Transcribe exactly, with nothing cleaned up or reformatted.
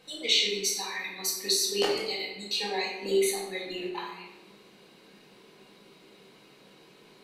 in the shooting star and was persuaded that a meteorite lay somewhere nearby.